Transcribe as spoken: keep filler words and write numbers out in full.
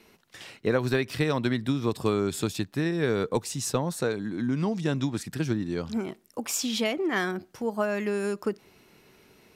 Et alors, vous avez créé en deux mille douze votre société euh, Oxysens. Le, le nom vient d'où? Parce qu'il est très joli d'ailleurs. Oxygène pour euh, le côté